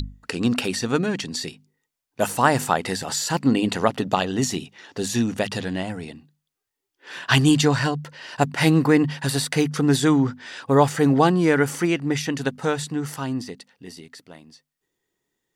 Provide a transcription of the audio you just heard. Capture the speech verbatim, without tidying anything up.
in case of emergency. The firefighters are suddenly interrupted by Lizzie, the zoo veterinarian. "I need your help. A penguin has escaped from the zoo. We're offering one year of free admission to the person who finds it," Lizzie explains.